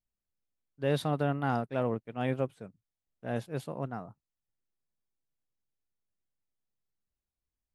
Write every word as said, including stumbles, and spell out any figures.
De eso no tener nada, claro, porque no hay otra opción. O sea, es eso o nada.